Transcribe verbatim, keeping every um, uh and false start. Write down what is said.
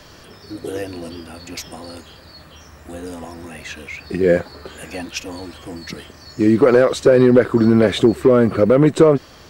With inland, I've just bothered with the long races. Yeah. Against all the country. Yeah, you've got an outstanding record in the National Flying Club. How many times